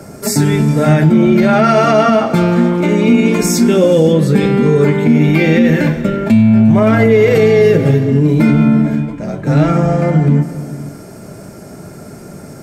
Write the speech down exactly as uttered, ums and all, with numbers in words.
Свидания и слезы горькие мои родни, так